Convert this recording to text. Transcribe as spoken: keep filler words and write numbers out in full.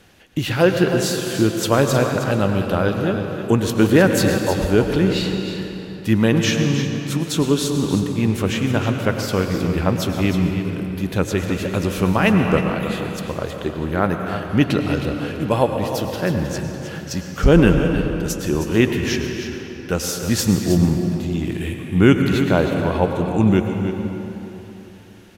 Ich halte es für zwei Seiten einer Medaille und es bewährt sich auch wirklich, die Menschen zuzurüsten und ihnen verschiedene Handwerkszeuge in die Hand zu geben, die tatsächlich, also für meinen Bereich, als Bereich Gregorianik, Mittelalter, überhaupt nicht zu trennen sind. Sie können das Theoretische, das Wissen um die Möglichkeit überhaupt und Unmöglichkeit